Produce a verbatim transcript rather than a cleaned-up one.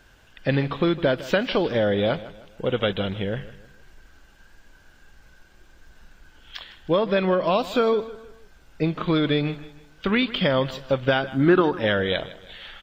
and include that central area. What have I done here? Well, then we're also including three counts of that middle area.